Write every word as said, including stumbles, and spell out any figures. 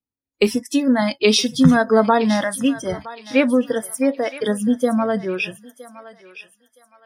Эффективное и ощутимое глобальное развитие требует расцвета и развития молодежи.